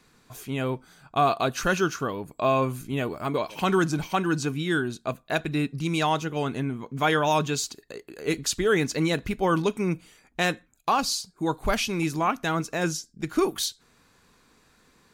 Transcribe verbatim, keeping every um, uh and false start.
you know, uh, a treasure trove of, you know, hundreds and hundreds of years of epidemiological and, and virologist experience. And yet people are looking at us who are questioning these lockdowns as the kooks.